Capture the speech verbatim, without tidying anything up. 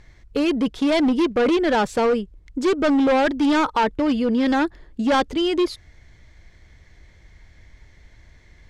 एह् दिक्खियै मिगी बड़ी नरासा होई जे बैंगलोर दियां आटो यूनियनां यात्रियें दी